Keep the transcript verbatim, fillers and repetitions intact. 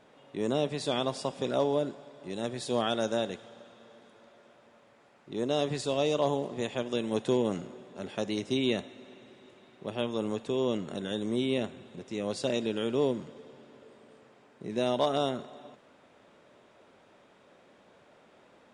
ينافس على الصف الأول ينافسه على ذلك، ينافس غيره في حفظ المتون الحديثية وحفظ المتون العلمية التي هي وسائل العلوم. إذا رأى